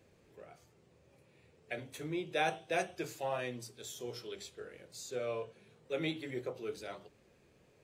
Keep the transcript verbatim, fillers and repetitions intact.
graph. And to me, that, that defines a social experience. So let me give you a couple of examples.